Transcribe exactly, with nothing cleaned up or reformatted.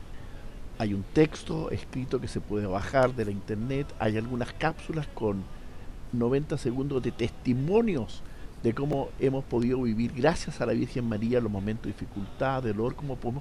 Hay un texto escrito que se puede bajar de la internet, hay algunas cápsulas con noventa segundos de testimonios de cómo hemos podido vivir gracias a la Virgen María los momentos de dificultad, de dolor, cómo podemos